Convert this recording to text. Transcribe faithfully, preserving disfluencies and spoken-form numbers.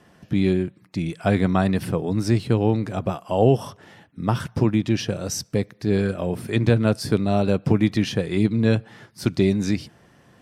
Die allgemeine Verunsicherung, aber auch machtpolitische Aspekte auf internationaler politischer Ebene, zu denen sich